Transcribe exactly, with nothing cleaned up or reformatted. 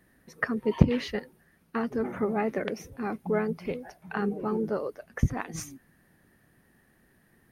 competition, other providers are granted unbundled access.